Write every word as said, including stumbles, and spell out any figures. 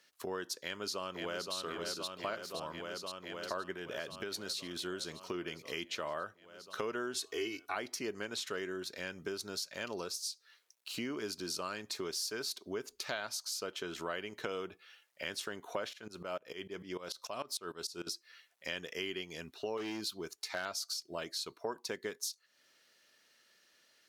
for its Amazon, Amazon Web Services Amazon, platform Amazon, Amazon, targeted Amazon, at business Amazon, users, Amazon, including Amazon, H R, Amazon, coders, I T administrators, and business analysts. Q is designed to assist with tasks such as writing code, answering questions about A W S cloud services, and aiding employees with tasks like support tickets,